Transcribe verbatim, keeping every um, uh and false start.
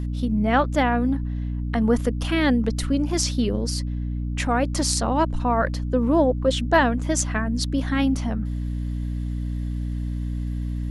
He knelt down and with the can between his heels, tried to saw apart the rope which bound his hands behind him.